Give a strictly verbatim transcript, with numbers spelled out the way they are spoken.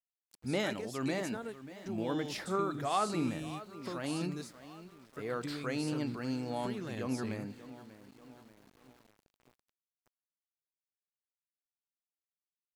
Men, older men, more mature, godly men, trained. They are training and bringing along younger men.